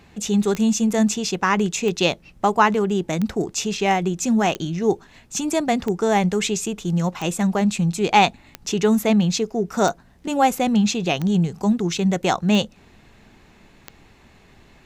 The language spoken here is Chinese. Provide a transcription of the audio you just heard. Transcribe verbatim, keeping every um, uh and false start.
疫情昨天新增七十八例确诊，包括六例本土、七十二例境外移入。新增本土个案都是西提牛排相关群聚案，其中三名是顾客，另外三名是染疫女工读生的表妹。